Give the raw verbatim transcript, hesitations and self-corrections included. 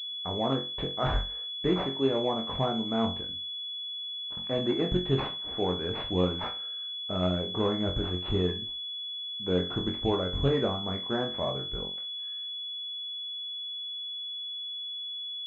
I want to, uh, basically I want to climb a mountain. And the impetus for this was uh, growing up as a kid, the cribbage board I played on, my grandfather built.